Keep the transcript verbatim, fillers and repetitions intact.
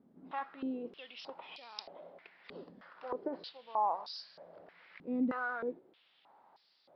Happy thirty-six shot. No pistol balls. And, uh,